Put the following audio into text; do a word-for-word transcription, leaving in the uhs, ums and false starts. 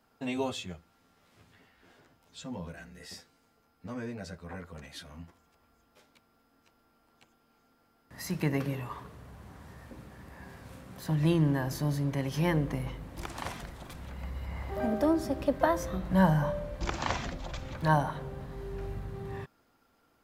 Negocio. Somos grandes. No me vengas a correr con eso. Sí que te quiero. Sos linda, sos inteligente. Entonces, ¿qué pasa? Nada. Nada.